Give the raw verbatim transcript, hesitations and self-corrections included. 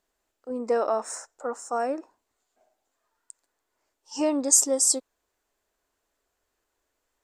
window of profile. Here in this list